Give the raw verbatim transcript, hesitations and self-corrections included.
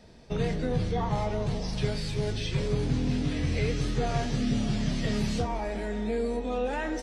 Liquor bottles, just what you expect inside her new Balenciaga.